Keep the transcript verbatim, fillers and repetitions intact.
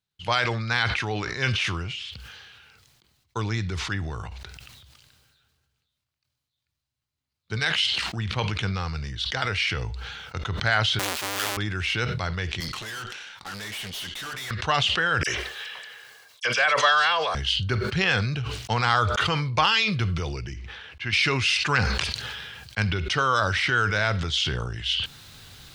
vital natural interests, or lead the free world. The next Republican nominees got to show a capacity for leadership by making clear our nation's security and prosperity and that of our allies depend on our combined ability to show strength and deter our shared adversaries